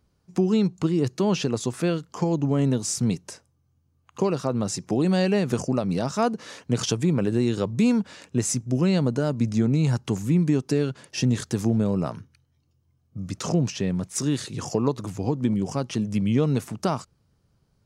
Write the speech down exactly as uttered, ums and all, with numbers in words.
סיפורים פרי עטו של הסופר קורדוויינר סמית. כל אחד מהסיפורים האלה וכולם יחד נחשבים על ידי רבים לסיפורי המדע הבדיוני הטובים ביותר שנכתבו מעולם. בתחום שמצריך יכולות גבוהות במיוחד של דמיון מפותח,